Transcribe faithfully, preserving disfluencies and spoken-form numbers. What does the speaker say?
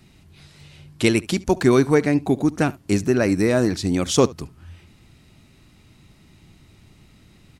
que el equipo que hoy juega en Cúcuta es de la idea del señor Soto.